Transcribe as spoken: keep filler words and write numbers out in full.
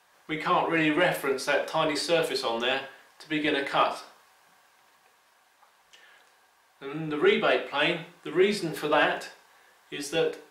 we can't really reference that tiny surface on there to begin a cut. And the rebate plane, the reason for that is that